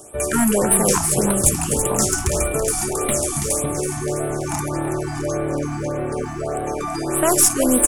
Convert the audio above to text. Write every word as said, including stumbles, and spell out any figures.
And all folks, you need to keep on. First, we need